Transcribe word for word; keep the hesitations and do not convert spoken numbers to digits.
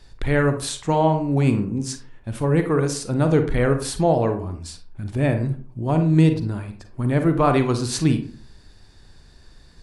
pair of strong wings, and for Icarus another pair of smaller ones. And then, one midnight, when everybody was asleep,